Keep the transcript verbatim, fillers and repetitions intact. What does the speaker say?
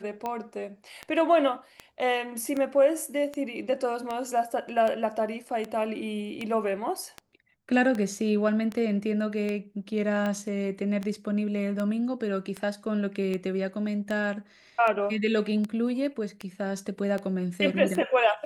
deporte. Pero bueno, em, si me puedes decir de todos modos la, ta- la- la tarifa y tal y, y lo vemos. Claro que sí, igualmente entiendo que quieras eh, tener disponible el domingo, pero quizás con lo que te voy a comentar eh, Claro, de lo que incluye, pues quizás te pueda convencer. siempre Mira, se puede.